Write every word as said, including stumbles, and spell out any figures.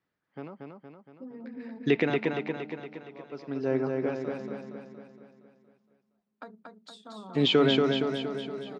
है ना है ना है ना है ना लेकिन लेकिन लेकिन लेकिन लेकिन लेकिन वापस मिल जाएगा जाएगा अच्छा इंश्योरेंस